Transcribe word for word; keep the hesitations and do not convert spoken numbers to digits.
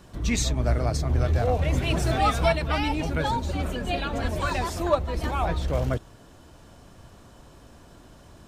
Da relação bilateral. Presidente, sobre a escolha para o ministro da Justiça, será uma escolha sua, pessoal?